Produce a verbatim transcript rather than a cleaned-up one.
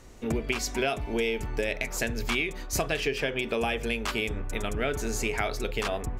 would be split up with the Xsens view. Sometimes she'll show me the live link in, in On Roads to see how it's looking on